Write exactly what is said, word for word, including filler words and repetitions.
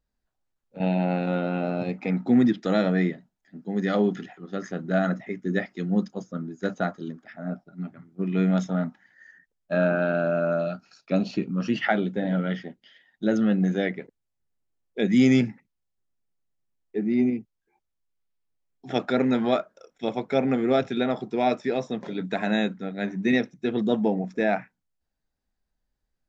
آه كان كوميدي بطريقة غبية، كان كوميدي أوي في الح المسلسل ده، أنا ضحكت ضحك موت أصلًا بالذات ساعة الامتحانات، لمّا كان بيقول له إيه مثلًا آآ كانش ما فيش حل تاني يا باشا، لازمًا نذاكر. أديني أديني فكّرنا بوق ففكّرنا بالوقت اللي أنا كنت باقعد فيه أصلًا في الامتحانات، ده كانت الدنيا بتتقفل ضبّة ومفتاح.